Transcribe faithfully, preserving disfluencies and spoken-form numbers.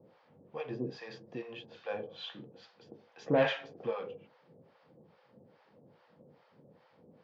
Why does it say stinge slash slash splurge?